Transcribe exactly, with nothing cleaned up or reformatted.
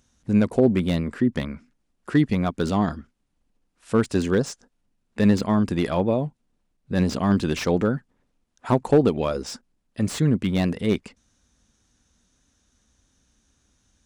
Then the cold began creeping, creeping up his arm. First his wrist, then his arm to the elbow, then his arm to the shoulder. How cold it was, and soon it began to ache.